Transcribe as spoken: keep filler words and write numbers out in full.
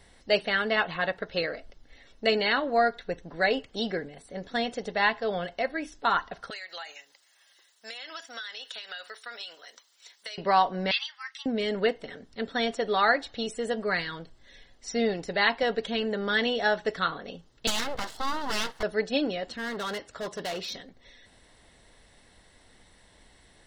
They found out how to prepare it. They now worked with great eagerness and planted tobacco on every spot of cleared land. Men with money came over from England. They brought many working men with them and planted large pieces of ground. Soon tobacco became the money of the colony, and the whole wealth of Virginia turned on its cultivation.